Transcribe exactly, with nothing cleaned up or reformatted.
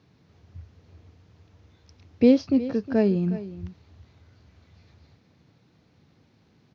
песня кокаин